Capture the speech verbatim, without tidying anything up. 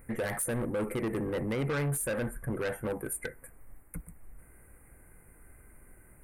Jackson, located in the neighboring seventh Congressional District.